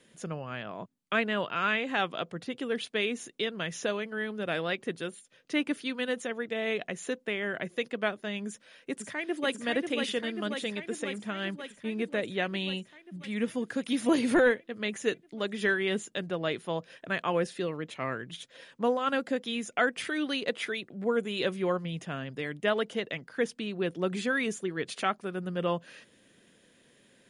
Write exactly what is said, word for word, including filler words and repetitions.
once in a while. I know I have a particular space in my sewing room that I like to just take a few minutes every day. I sit there, I think about things. It's kind of like it's meditation kind of like, and munching like, at the same like, time. Like, you can get that like, yummy, like, beautiful cookie flavor. It makes it luxurious and delightful, and I always feel recharged. Milano cookies are truly a treat worthy of your me time. They are delicate and crispy with luxuriously rich chocolate in the middle.